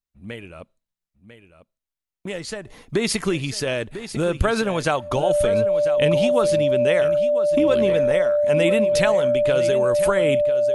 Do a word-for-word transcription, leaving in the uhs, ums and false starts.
Made it up. Made it up. Yeah, he said, basically he said, basically the president was out golfing, was out and golfing, he wasn't even there. And he wasn't, he wasn't even there. there. And they didn't tell him because they were afraid